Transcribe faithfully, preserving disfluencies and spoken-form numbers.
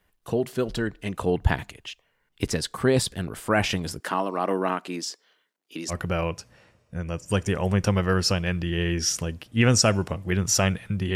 cold filtered and cold packaged. It's as crisp and refreshing as the Colorado Rockies. It is talk about, and that's like the only time I've ever signed N D As. Like even Cyberpunk, we didn't sign N D